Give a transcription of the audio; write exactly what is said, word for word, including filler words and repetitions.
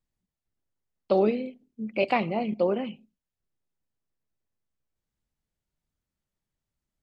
Tối, cái cảnh đây, tối đây.